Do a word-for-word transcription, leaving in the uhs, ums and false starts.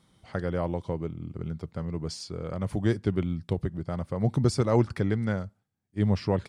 حاجه ليها علاقه باللي انت بتعمله. بس انا فوجئت بالتوبيك بتاعنا، فممكن بس الاول تكلمنا ايه مشروع